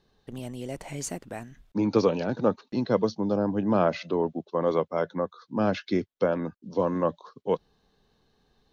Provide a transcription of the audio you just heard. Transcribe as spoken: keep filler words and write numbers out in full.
Milyen élethelyzetben? Mint az anyáknak? Inkább azt mondanám, hogy más dolguk van az apáknak, másképpen vannak ott.